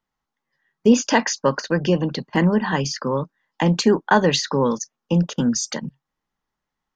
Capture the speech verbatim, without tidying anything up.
These textbooks were given to Penwood High School and two other schools in Kingston.